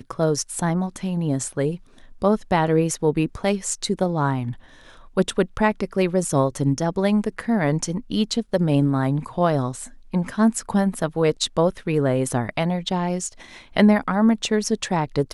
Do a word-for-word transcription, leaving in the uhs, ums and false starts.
closed simultaneously, both batteries will be placed to the line, which would practically result in doubling the current in each of the mainline coils, in consequence of which both relays are energized and their armatures attracted